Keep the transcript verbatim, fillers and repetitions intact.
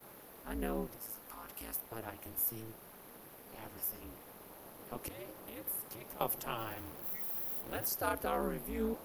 I know this is a podcast, but I can see everything. Okay, it's kickoff time. Let's start our review